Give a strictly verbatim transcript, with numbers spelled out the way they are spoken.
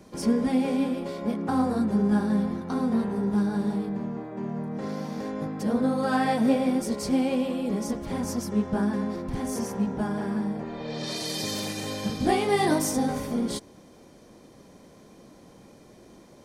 To lay it all on the line, all on the line. I don't know why I hesitate as it passes me by, passes me by. I blame it on selfish